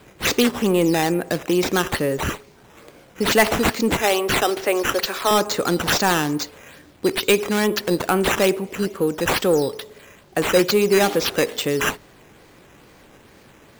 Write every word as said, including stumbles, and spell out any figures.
speaking in them of these matters. His letters contain some things that are hard to understand, which ignorant and unstable people distort, as they do the other scriptures.